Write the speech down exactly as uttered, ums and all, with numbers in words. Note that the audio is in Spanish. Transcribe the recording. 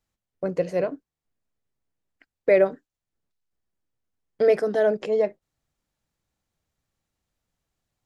o en tercero, pero me contaron que ella